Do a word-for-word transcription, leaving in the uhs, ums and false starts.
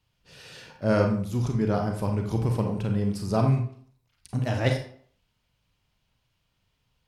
Ähm, suche mir da einfach eine Gruppe von Unternehmen zusammen und erreiche